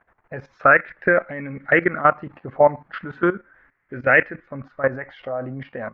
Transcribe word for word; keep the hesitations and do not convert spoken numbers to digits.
Es zeigte einen eigenartig geformten Schlüssel, beseitet von zwei sechsstrahligen Sternen.